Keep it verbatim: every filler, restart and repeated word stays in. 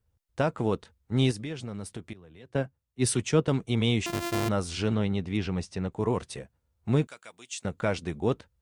Так вот, неизбежно наступило лето, и с учетом имеющейся у нас с женой недвижимости на курорте, мы, как обычно, каждый год